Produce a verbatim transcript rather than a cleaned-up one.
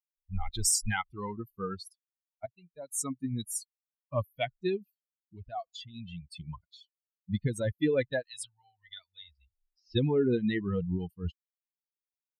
not just snap throw over to first. I think that's something that's effective without changing too much, because I feel like that is a rule we got lazy. Similar to the neighborhood rule for